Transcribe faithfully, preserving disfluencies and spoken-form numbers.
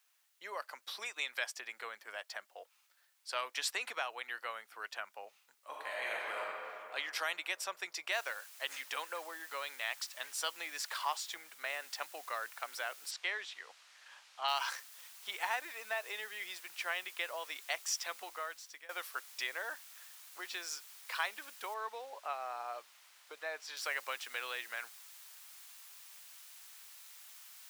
You are completely invested in going through that temple. So just think about when you're going through a temple. Okay. Uh, you're trying to get something together, and you don't know where you're going next, and suddenly this costumed man temple guard comes out and scares you. Uh, he added in that interview he's been trying to get all the ex-temple guards together for dinner, which is kind of adorable, uh, but that's just like a bunch of middle-aged men